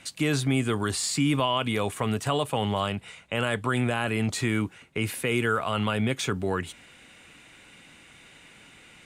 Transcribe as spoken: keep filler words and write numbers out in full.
gives me the receive audio from the telephone line, and I bring that into a fader on my mixer board.